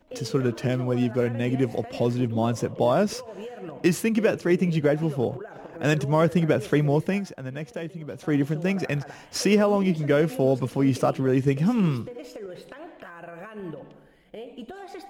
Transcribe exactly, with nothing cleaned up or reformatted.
to sort of determine whether you've got a negative or positive mindset bias is think about three things you're grateful for. And then tomorrow think about three more things, and the next day think about three different things, and see how long you can go for before you start to really think, hmm,